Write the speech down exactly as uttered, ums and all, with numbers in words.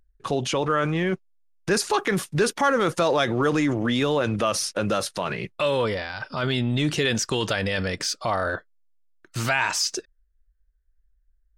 cold shoulder on you. This fucking this part of it felt like really real and thus and thus funny. Oh, yeah. I mean, New Kid in School dynamics are vast.